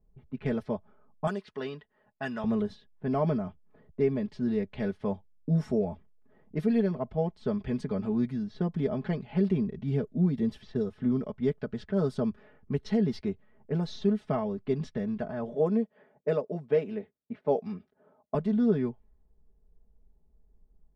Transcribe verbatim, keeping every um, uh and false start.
de kalder for Unexplained Anomalous Phenomena, det man tidligere kaldte for U F O'er. Ifølge den rapport, som Pentagon har udgivet, så bliver omkring halvdelen af de her uidentificerede flyvende objekter beskrevet som metalliske eller sølvfarvede genstande, der er runde eller ovale i formen. Og det lyder jo